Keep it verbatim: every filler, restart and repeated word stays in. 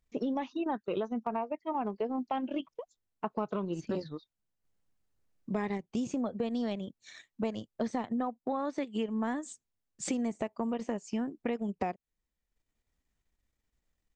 Sí, imagínate, las empanadas de camarón que son tan ricas a cuatro mil Sí, pesos. baratísimo. Vení, vení, vení. O sea, no puedo seguir más sin esta conversación. Preguntar.